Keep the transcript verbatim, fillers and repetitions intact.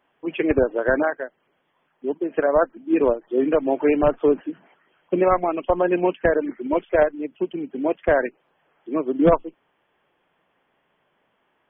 kuchengeta zvakanaka, yopedzisira vadzibirwa zoenda mumaoko ematsotsi. Kune vamwe vanofamba nemotikari mudzimotikari nepfuti mudzimotikari dzinozodiwa futi